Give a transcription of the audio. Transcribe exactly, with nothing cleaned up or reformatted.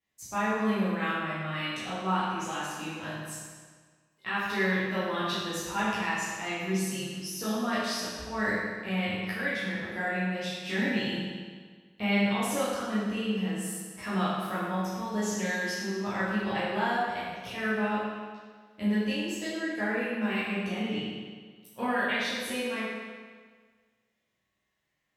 spiraling around my mind a lot these last few months. After the launch of this podcast, I've received so much support and encouragement regarding this journey. And also, a common theme has come up from multiple listeners who are people I love and I care about. And the theme's been regarding my identity, or I should say, my